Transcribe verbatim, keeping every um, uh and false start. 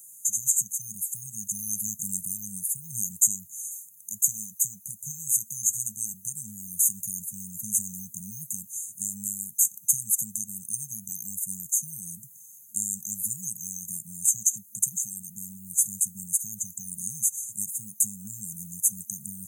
Potentially end up being more expensive than his contract already is at fourteen million dollars, and it's not that very